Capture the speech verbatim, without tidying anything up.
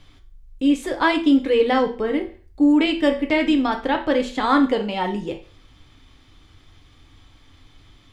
इस हाइकिंग ट्रेला उप्पर कूड़े करकटै दी मात्तरा परेशान करने आह्‌ली ऐ।